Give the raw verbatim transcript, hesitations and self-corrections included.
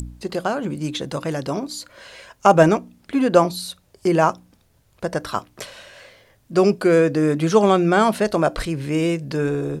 et cetera. Je lui ai dit que j'adorais la danse. Ah ben non, plus de danse. Et là, patatras. Donc, euh, de, du jour au lendemain, en fait, on m'a privée de